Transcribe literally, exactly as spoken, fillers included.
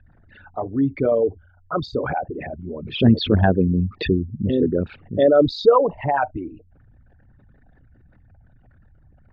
Uh, Rico, I'm so happy to have you on the show. Thanks for having me, too, Mister And, Guff. And I'm so happy